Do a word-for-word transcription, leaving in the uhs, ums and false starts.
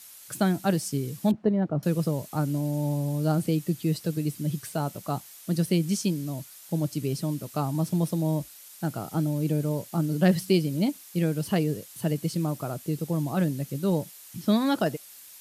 くさんあるし、本当になんかそれこそ、あのー、男性育休取得率の低さとか、女性自身のこうモチベーションとか、まあ、そもそもなんかあのいろいろあのライフステージにねいろいろ左右されてしまうからっていうところもあるんだけど、その中で